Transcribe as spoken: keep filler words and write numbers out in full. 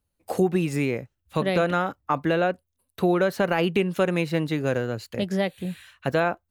खूप इझी आहे. फक्त राईट ना आपल्याला थोडंसं राईट इन्फॉर्मेशनची गरज असते. एक्झॅक्टली. आता